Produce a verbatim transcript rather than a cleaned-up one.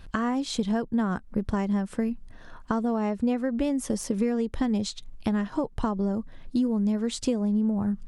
"I should hope not," replied Humphrey, "although I have never been so severely punished, and I hope, Pablo, you will never steal any more."